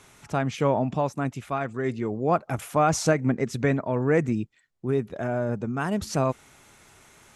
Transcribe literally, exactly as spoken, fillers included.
Time show on Pulse ninety-five Radio. What a fast segment it's been already with uh, the man himself,